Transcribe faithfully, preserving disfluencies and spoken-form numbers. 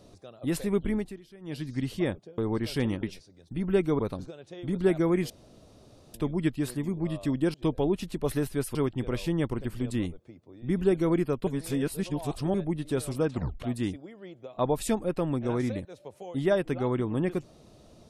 Если вы примете решение жить в грехе, то его решение. Библия говорит об этом. Библия говорит, что будет, если вы будете удерживать, то получите последствия своего непрощения против людей. Библия говорит о том, если если вы будете осуждать других людей. Обо всем этом мы говорили. И я это говорил, но некоторые